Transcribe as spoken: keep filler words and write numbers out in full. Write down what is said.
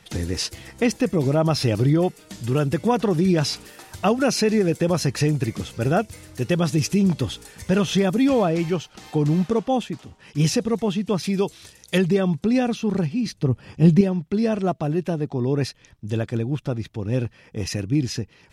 Ustedes. Este programa se abrió durante cuatro días a una serie de temas excéntricos, ¿verdad? De temas distintos, pero se abrió a ellos con un propósito. Y ese propósito ha sido el de ampliar su registro, el de ampliar la paleta de colores de la que le gusta disponer, eh, servirse